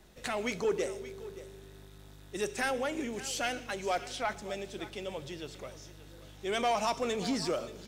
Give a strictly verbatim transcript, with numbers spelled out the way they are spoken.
Can we go there? It's a time when you shine and you attract many to the kingdom of Jesus Christ. You remember what happened in Israel?